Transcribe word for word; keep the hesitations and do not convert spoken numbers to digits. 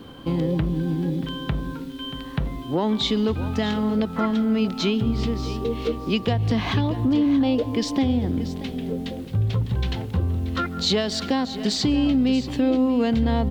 Won't you look down upon me, Jesus? You got to help me make a stand. Just got to see me through another